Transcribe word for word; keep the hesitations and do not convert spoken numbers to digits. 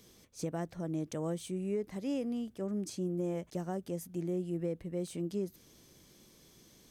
제바톤의 저슈유 다리니 겨름치네 야가게스 딜레 유베 페베슌기